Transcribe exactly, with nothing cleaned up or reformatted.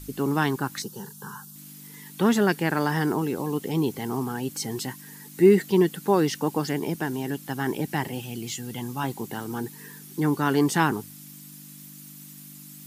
Vitun vain kaksi kertaa. Toisella kerralla hän oli ollut eniten oma itsensä, pyyhkinyt pois koko sen epämiellyttävän epärehellisyyden vaikutelman, jonka olin saanut